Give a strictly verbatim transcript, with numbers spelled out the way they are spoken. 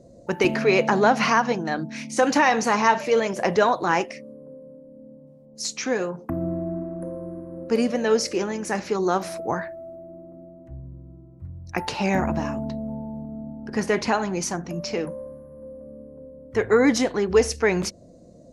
what they create. I love having them. Sometimes I have feelings I don't like. It's true. But even those feelings I feel love for. I care about, because they're telling me something too. They're urgently whispering to